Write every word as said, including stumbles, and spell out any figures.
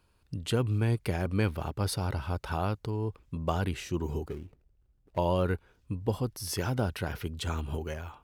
जब मैं कैब में वापस आ रहा था तो बारिश शुरू हो गई और बहुत ज़्यादा ट्रैफ़िक जाम हो गया।